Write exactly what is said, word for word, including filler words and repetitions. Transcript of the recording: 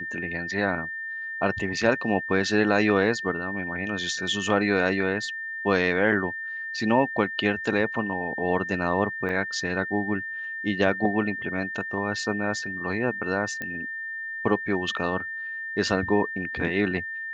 inteligencia artificial como puede ser el iOS, ¿verdad? Me imagino, si usted es usuario de iOS, puede verlo. Si no, cualquier teléfono o ordenador puede acceder a Google y ya Google implementa todas estas nuevas tecnologías, ¿verdad? Hasta en el propio buscador. Es algo increíble.